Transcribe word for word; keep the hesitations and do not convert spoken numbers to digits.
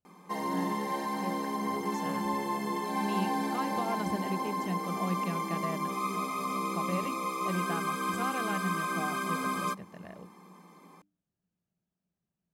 Niin Kai Paanasen eli Timchenkon oikean käden kaveri, eli tämä Matti Saarelainen, joka, joka työskentelee